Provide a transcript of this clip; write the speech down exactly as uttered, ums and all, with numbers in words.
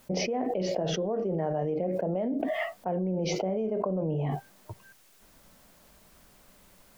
L'agència està subordinada directament al Ministeri d'Economia.